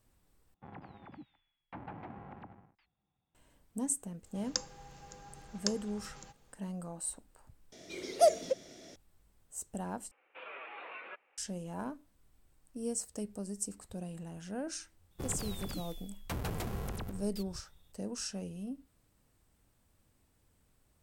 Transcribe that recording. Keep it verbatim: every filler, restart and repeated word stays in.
Następnie wydłuż kręgosłup. Sprawdź, czy szyja jest w tej pozycji, w której leżysz, jest jej wygodnie. Wydłuż tył szyi.